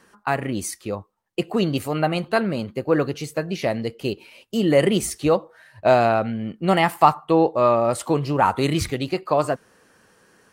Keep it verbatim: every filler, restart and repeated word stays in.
a rischio. E quindi fondamentalmente quello che ci sta dicendo è che il rischio ehm, non è affatto eh, scongiurato. Il rischio di che cosa?